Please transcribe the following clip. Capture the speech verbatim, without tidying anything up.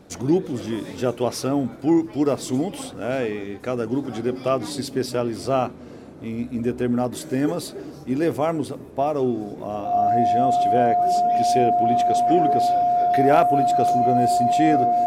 Os grupos de, de atuação por, por assuntos, né, e cada grupo de deputados se especializar em, em determinados temas e levarmos para o, a, a região, se tiver que ser políticas públicas, criar políticas públicas nesse sentido.